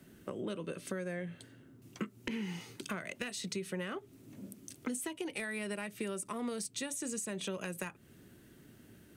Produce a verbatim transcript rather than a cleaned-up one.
a little bit further. All right, that should do for now. The second area that I feel is almost just as essential as that